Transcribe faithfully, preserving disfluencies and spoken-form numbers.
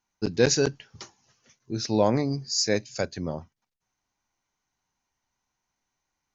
"The desert was longing," said Fatima.